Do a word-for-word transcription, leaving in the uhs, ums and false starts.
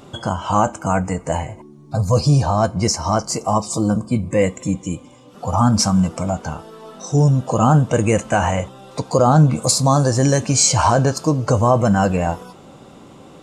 का हाथ काट देता है, और वही हाथ जिस हाथ से आप सल्लम की बैत की थी, कुरान सामने पड़ा था। खून कुरान पर गिरता है तो कुरान भी उस्मान रज़ियल्लाहु की शहादत को गवाह बना गया।